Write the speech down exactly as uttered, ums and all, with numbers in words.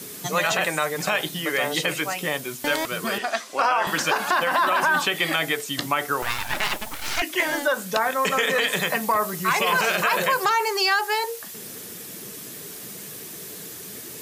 You like chicken nuggets? Not you, and yes, it's Candace, definitely. one hundred percent. They're frozen chicken nuggets you microwave. Candace has dino nuggets and barbecue sauce. I put, I put mine in the oven.